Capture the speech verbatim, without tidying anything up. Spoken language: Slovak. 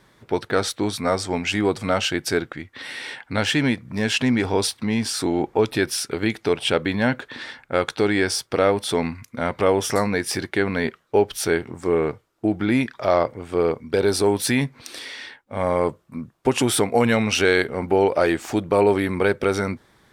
podcastu s názvom Život v našej cirkvi. Našimi dnešnými hostmi sú otec Viktor Čabiňák, ktorý je správcom pravoslavnej cirkevnej obce v Ubli a v Berezovci. Počul som o ňom, že bol aj futbalovým reprezentantom